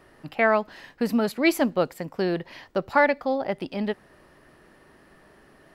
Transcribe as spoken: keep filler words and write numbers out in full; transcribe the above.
Carroll, whose most recent books include The Particle at the End of